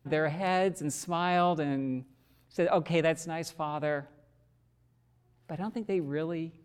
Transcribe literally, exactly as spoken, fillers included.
their heads and smiled and said, okay, that's nice, Father. But I don't think they really